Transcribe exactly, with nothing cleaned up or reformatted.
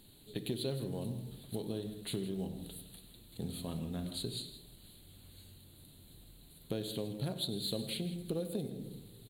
It gives everyone what they truly want in the final analysis, based on perhaps an assumption, but I think